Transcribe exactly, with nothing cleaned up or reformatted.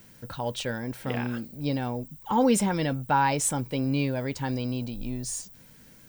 culture and from, yeah. you know, always having to buy something new every time they need to use